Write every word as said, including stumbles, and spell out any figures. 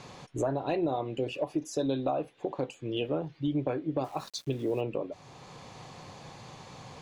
Seine Einnahmen durch offizielle Live-Pokerturniere liegen bei über acht Millionen Dollar.